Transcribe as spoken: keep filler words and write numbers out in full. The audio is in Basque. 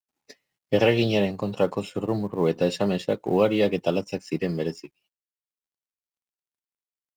Erreginaren kontrako zurrumurru eta esamesak ugariak eta latzak ziren bereziki.